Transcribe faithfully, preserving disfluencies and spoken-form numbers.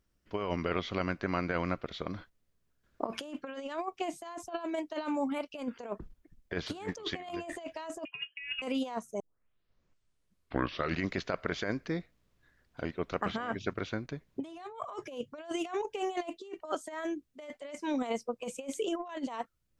Pues bombero solamente mande a una persona. Ok, pero digamos que sea solamente la mujer que entró. Eso es ¿Quién tú crees en imposible. ese caso que debería ser? Pues alguien que está presente, hay otra persona que Ajá. esté presente. Digamos, ok, pero digamos que en el equipo sean de tres mujeres, porque si es igualdad,